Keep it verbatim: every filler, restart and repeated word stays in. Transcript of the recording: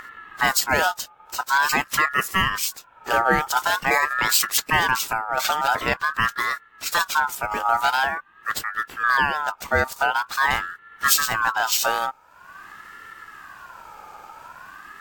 That's right. Today's October first. There were to thank all of my subscribers for wishing me happy birthday. Stay tuned for another video. It's going to be here in the twelve thirty p m. This is M M S C.